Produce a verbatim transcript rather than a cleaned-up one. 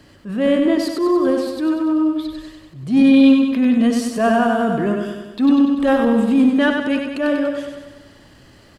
Venescurestous, dinc inestable, tout a rovina peccaio,